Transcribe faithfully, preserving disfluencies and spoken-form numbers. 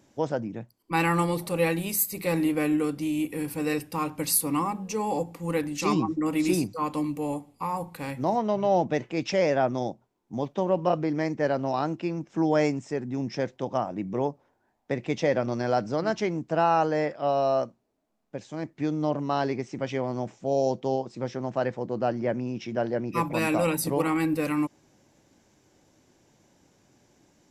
Cosa dire? Ma erano molto realistiche a livello di eh, fedeltà al personaggio oppure diciamo Sì, hanno sì. rivisitato un po'? Ah, ok. No, no, no, perché c'erano, molto probabilmente erano anche influencer di un certo calibro, perché c'erano nella zona centrale eh, persone più normali che si facevano foto, si facevano fare foto dagli amici, dalle amiche e Vabbè, allora quant'altro. sicuramente erano